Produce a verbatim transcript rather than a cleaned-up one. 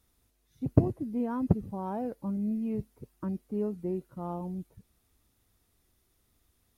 She put the amplifier on mute until they calmed.